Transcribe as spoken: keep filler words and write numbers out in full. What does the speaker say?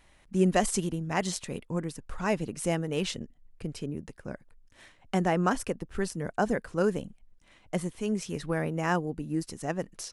"The investigating magistrate orders a private examination," continued the clerk, "and I must get the prisoner other clothing, as the things he is wearing now will be used as evidence.